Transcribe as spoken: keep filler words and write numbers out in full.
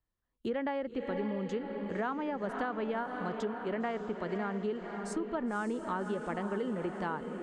இரண்டாயிரத்தி பதிமூன்றில் ராமையா வஸ்தாவையா மற்றும் இரண்டாயிரத்தி பதினான்கில் சூப்பர் நானி ஆகிய படங்களில் நடித்தார்.